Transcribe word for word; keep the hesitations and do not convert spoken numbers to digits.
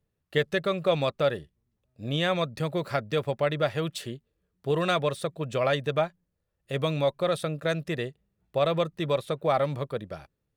କେତେକଙ୍କ ମତରେ, ନିଆଁ ମଧ୍ୟକୁ ଖାଦ୍ୟ ଫୋପାଡ଼ିବା ହେଉଛି ପୁରୁଣା ବର୍ଷକୁ ଜଳାଇଦେବା ଏବଂ ମକର ସଂକ୍ରାନ୍ତିରେ ପରବର୍ତ୍ତୀ ବର୍ଷକୁ ଆରମ୍ଭ କରିବା ।